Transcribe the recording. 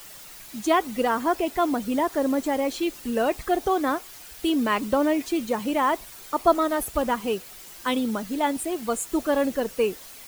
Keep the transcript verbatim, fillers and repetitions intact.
ज्यात ग्राहक एका महिला कर्मचाऱ्याशी फ्लर्ट करतो ना, ती मॅकडॉनल्डची जाहिरात अपमानास्पद आहे आणि महिलांचे वस्तूकरण करते.